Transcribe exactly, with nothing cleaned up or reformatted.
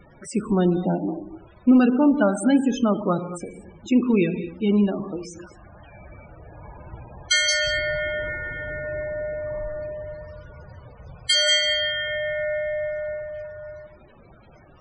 akcji humanitarną. Numer konta znajdziesz na okładce. Dziękuję. Janina Ochojska.